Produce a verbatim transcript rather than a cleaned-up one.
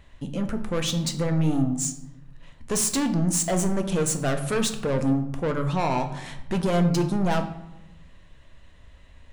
in proportion to their means. The students, as in the case of our first building, Porter Hall, began digging out